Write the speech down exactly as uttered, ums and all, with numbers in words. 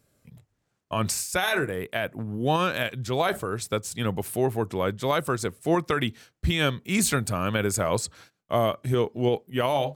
On Saturday at one at July first, that's you know before Fourth of July, July first at four thirty p.m. Eastern time at his house. Uh, he'll well y'all